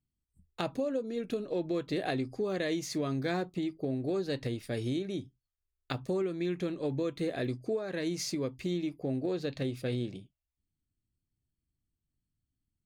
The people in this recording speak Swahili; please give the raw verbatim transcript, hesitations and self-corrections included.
Apollo Milton Obote alikuwa rais wa ngapi kuongoza taifa hili? Apollo Milton Obote alikuwa rais wa pili kuongoza taifa hili.